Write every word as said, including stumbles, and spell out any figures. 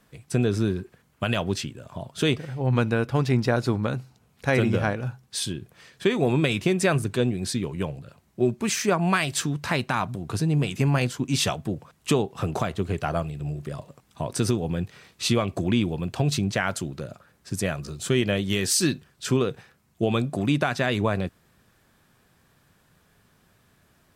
真的是蛮了不起的哈。所以我们的通勤家族们太厉害了，是，所以我们每天这样子耕耘是有用的。我不需要迈出太大步，可是你每天迈出一小步，就很快就可以达到你的目标了。好，这是我们希望鼓励我们通勤家族的，是这样子。所以呢，也是除了我们鼓励大家以外呢，